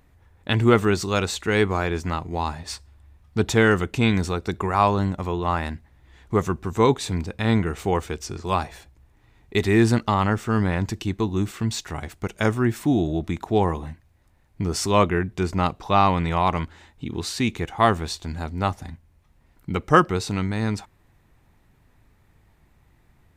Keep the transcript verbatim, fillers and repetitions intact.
and whoever is led astray by it is not wise. The terror of a king is like the growling of a lion. Whoever provokes him to anger forfeits his life. It is an honor for a man to keep aloof from strife, but every fool will be quarreling. The sluggard does not plow in the autumn, he will seek at harvest and have nothing. The purpose in a man's